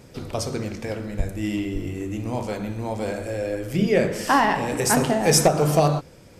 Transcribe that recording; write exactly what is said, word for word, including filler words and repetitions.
Passatemi il termine di, di nuove, di nuove eh, vie, ah, eh, è, sta, è stato fatto